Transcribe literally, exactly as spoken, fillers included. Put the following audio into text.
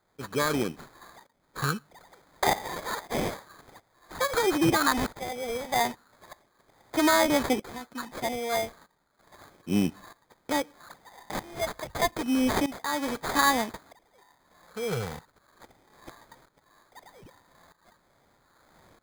The Guardian. Huh? Sometimes we don't understand it either. Jamal doesn't trust much anyway. Mm. But he has protected me since I was a child. Hmm.